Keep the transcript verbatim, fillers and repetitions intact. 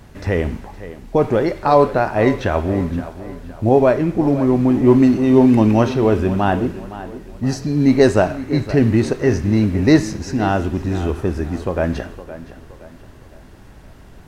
Themba kodwa i-outer ayijabuli ngoba inkulumo yomngqongqoshe wezemali isinikeza ithembiso eziningi lesi singazi ukuthi zizofezekiswa kanjani.